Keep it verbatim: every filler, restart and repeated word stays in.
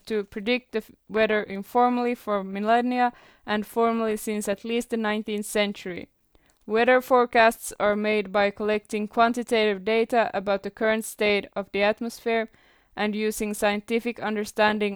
to predict the weather informally for millennia and formally since at least the nineteenth century. Weather forecasts are made by collecting quantitative data about the current state of the atmosphere and using scientific understanding